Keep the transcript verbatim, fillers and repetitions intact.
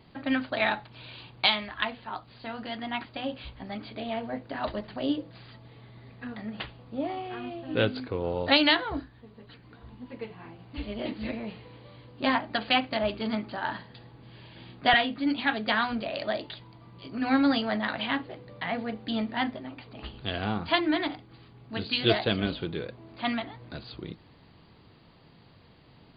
up in a flare-up, and I felt so good the next day, and then today I worked out with weights. Oh. And yay! That's cool. I know. It's a good high. It is very. Yeah, the fact that I didn't, uh, that I didn't have a down day, like, normally when that would happen, I would be in bed the next day. Yeah. Ten minutes would just, do just that. Just ten minutes would do it. Ten minutes. That's sweet.